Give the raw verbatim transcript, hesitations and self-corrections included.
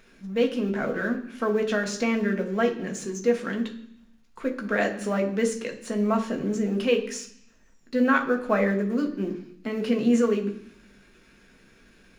baking powder, for which our standard of lightness is different, quick breads like biscuits and muffins in cakes, do not require the gluten and can easily